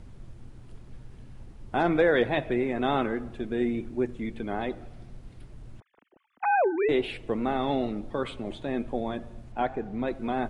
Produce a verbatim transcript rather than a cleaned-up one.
I'm very happy and honored to be with you tonight. I wish, from my own personal standpoint, I could make my